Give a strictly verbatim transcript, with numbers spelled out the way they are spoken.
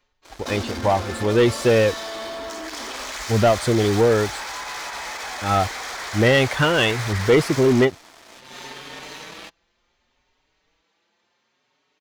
ancient prophets, where they said, without too many words, uh, mankind was basically meant